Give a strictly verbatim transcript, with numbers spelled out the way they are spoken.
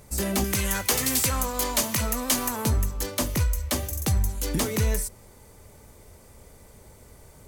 En mi atención, lo iré.